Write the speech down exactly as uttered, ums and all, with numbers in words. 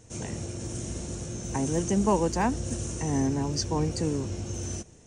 I lived in Bogota, and I was going to